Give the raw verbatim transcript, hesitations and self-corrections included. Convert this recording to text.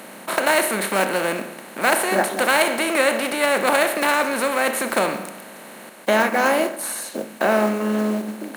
Leistungssportlerin. Was sind ja. drei Dinge, die dir geholfen haben, so weit zu kommen? Ehrgeiz, ähm,